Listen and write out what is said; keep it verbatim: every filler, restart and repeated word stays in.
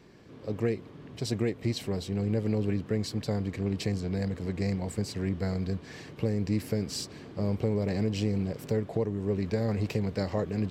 a great, just a great piece for us. You know, he never knows what he brings. Sometimes he can really change the dynamic of a game, offensive rebounding, playing defense, um, playing with a lot of energy. In that third quarter, we were really down. He came with that heart and